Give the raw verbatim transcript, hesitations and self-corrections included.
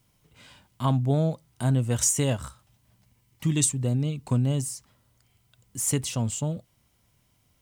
un bon anniversaire. Tous les Soudanais connaissent cette chanson